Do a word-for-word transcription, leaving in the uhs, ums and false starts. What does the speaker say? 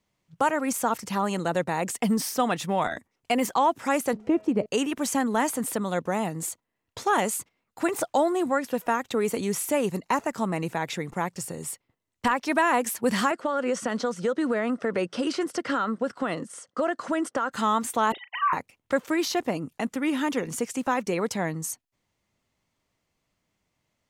buttery soft Italian leather bags, and so much more. And is all priced at fifty to eighty percent less than similar brands. Plus, Quince only works with factories that use safe and ethical manufacturing practices. Pack your bags with high-quality essentials you'll be wearing for vacations to come with Quince. Go to quince.com slash pack for free shipping and three hundred sixty-five day returns.